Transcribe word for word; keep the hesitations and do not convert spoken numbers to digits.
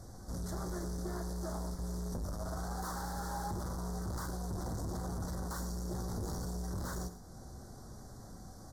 Come and get them!